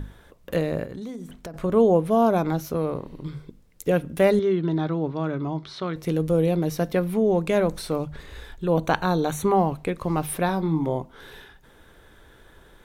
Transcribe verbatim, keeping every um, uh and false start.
Eh, lita på råvaran. Alltså, jag väljer ju mina råvaror med omsorg till att börja med. Så att jag vågar också låta alla smaker komma fram. Och